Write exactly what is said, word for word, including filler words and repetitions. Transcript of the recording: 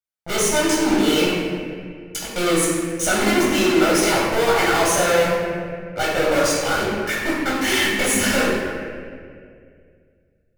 This one to me is sometimes the most helpful and also like the worst one. It's the